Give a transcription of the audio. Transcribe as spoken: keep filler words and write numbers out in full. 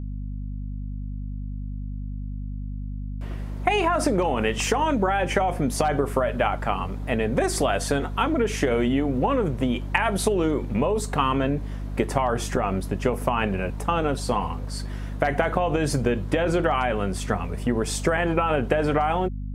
Hey, how's it going? It's Sean Bradshaw from Cyberfret dot com, and in this lesson I'm going to show you one of the absolute most common guitar strums that you'll find in a ton of songs. In fact, I call this the desert island strum. If you were stranded on a desert island,